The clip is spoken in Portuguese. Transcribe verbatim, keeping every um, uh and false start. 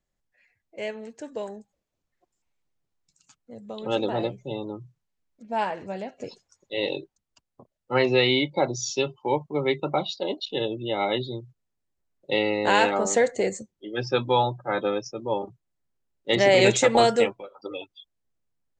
É muito bom. É bom Vale, vale a demais. pena. Vale, vale a pena. É, mas aí, cara, se você for, aproveita bastante a viagem. Ah, É, com certeza. e vai ser bom, cara, vai ser bom. E aí você É, eu pretende te ficar quanto mando. tempo, exatamente?